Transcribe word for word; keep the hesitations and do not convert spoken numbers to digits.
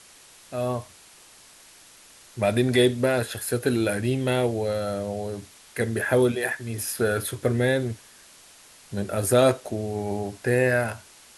اه. بعدين جايب بقى الشخصيات القديمة و- وكان بيحاول يحمي س- سوبرمان من أزاك وبتاع.